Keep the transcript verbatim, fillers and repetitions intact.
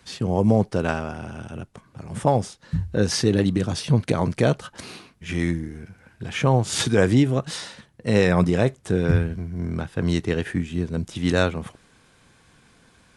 si on remonte à, la, à, la, à l'enfance, euh, c'est la libération de quarante-quatre. J'ai eu la chance de la vivre et en direct. Euh, ma famille était réfugiée dans un petit village en France.